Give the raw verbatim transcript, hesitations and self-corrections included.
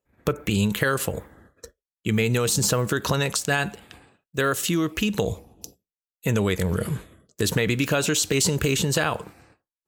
but being careful. You may notice in some of your clinics that there are fewer people in the waiting room. This may be because they're spacing patients out.